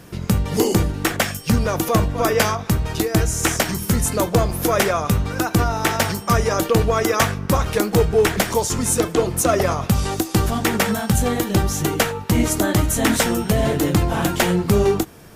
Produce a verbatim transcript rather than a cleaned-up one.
Whoa, you na vampire, yes. You fit na one fire. You hire, don't wire. Back and go bold because we self don't tire. Come on and tell them, say, this not the time, so let them back and go.